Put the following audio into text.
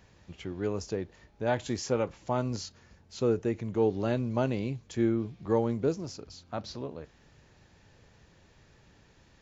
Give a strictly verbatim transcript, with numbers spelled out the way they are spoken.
to real estate. They actually set up funds so that they can go lend money to growing businesses. Absolutely.